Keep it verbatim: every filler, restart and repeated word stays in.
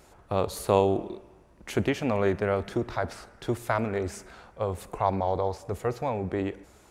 Uh, so traditionally, there are two types, two families of crop models. The first one would be